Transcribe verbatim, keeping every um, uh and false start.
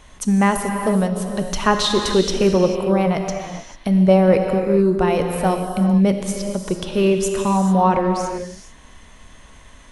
Its massive filaments attached it to a table of granite, and there it grew by itself in the midst of the cave's calm waters.